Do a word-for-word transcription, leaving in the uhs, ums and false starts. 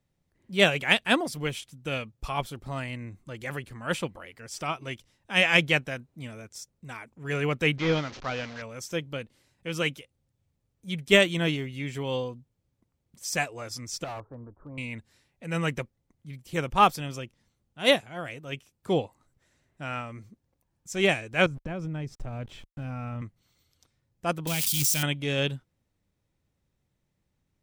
Yeah, like I, I almost wished the Pops were playing like every commercial break or stop. Like I, I get that, you know, that's not really what they do and that's probably unrealistic, but it was like you'd get, you know, your usual set list and stuff in between, and then like the you'd hear the Pops and it was like, oh yeah, all right, like cool. Um, so yeah, that was, that was a nice touch. Um, thought the Black Keys sounded good.